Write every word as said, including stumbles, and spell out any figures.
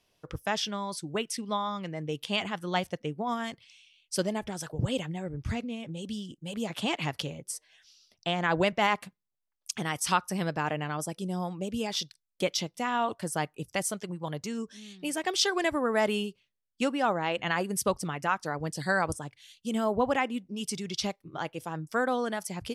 professionals who wait too long and then they can't have the life that they want. So then after I was like, well, wait, I've never been pregnant. Maybe, maybe I can't have kids. And I went back and I talked to him about it. And I was like, you know, maybe I should get checked out. Cause like, if that's something we want to do. Mm. And he's like, I'm sure whenever we're ready, you'll be all right. And I even spoke to my doctor. I went to her. I was like, you know, what would I do, need to do to check, like, if I'm fertile enough to have kids?